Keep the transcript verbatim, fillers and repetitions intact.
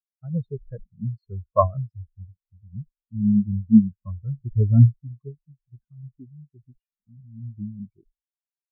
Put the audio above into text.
I guess what's kept me so far is I thought it to be, and even be farther, because I feel grateful for the kind feelings of which I am being enjoyed.